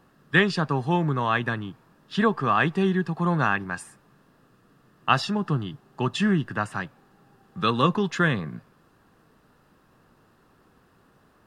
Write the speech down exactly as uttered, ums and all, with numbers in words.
電車とホームの間に広く空いているところがあります。足元にご注意ください。The local train